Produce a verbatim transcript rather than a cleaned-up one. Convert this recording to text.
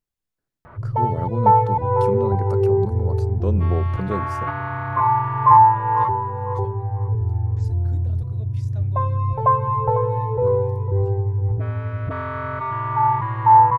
그거 말고는 또 뭐 기억나는 게 딱히 없는 것 같은데. 넌 뭐 본 적 있어? 어, 나는 좀 글쎄, 그 나도 그거 비슷한 거 본 건데 어. 뭐